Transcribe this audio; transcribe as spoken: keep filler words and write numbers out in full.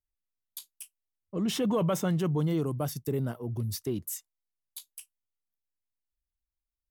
Olusegun Obasanjo bụ onye Yoruba sitere na Ogun steeti.